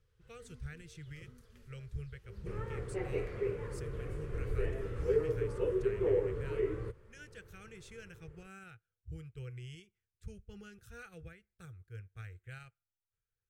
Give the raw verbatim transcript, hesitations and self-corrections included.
เป้าสุดท้ายในชีวิตลงทุนไปกับหุ้นเกมสเต็กซึ่งเป็นหุ้นราคาถูกไม่มีใครสนใจเลยนะครับเนื่องจากเขาเนี่ยเชื่อนะครับว่าหุ้นตัวนี้ถูกประเมินค่าเอาไว้ต่ำเกินไปครับ